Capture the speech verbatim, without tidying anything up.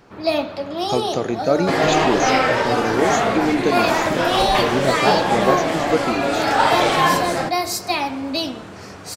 El territori és fluix, pedregós i muntanyós, amb una part de boscos de pins.